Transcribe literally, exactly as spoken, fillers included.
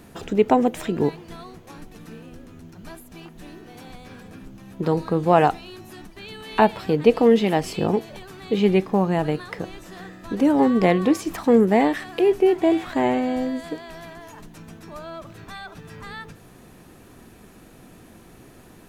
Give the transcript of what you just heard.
Alors, tout dépend de votre frigo. Donc voilà. Après décongélation, j'ai décoré avec des rondelles de citron vert et des belles fraises.